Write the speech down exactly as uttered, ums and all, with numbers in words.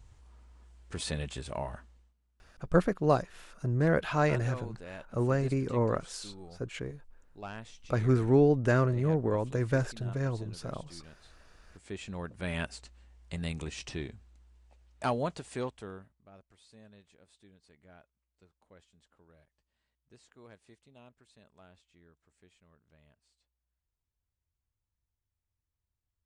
percentages are. A perfect life, and merit high in heaven, awaiting o'er us, said she, by whose rule down in your world they vest and veil themselves. Proficient or advanced in English too. I want to filter by the percentage of students that got the questions correct. This school had fifty-nine percent last year, proficient or advanced.